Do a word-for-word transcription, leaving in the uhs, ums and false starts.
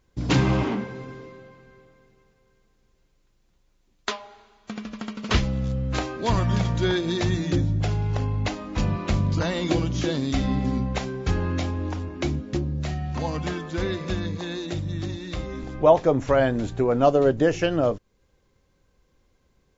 One of these days, things ain't gonna change. One of these days. Welcome, friends, to another edition of